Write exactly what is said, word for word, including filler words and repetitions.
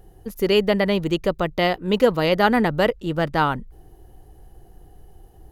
சிறை தண்டனை விதிக்கப்பட்ட மிக வயதான நபர் இவர்தான்.